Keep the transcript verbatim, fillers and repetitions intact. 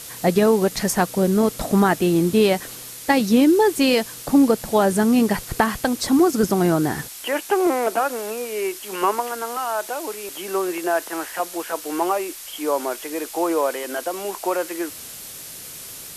Ajaw ga chasa ko no thuma de indi ta yemazi khong thwa zangin ga ta tang chamos ga zong yo na Jertang da ni mamang na nga da uri jilon rina chang sabu sabu mga hiyo mar tigre koyo are na ta mur kora tigre